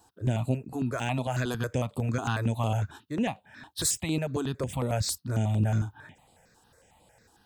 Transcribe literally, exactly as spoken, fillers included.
na kung, kung gaano kahalaga to at kung gaano ka, yun nga, sustainable ito for us na, na